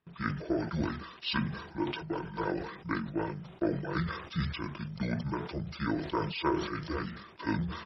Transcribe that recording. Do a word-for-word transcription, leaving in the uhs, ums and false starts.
เพียงพอด้วยซึ่งรัฐบาลลาวได้วางเป้าหมายที่จะดึงดูดนักท่องเที่ยวต่างชาติให้ได้ถึง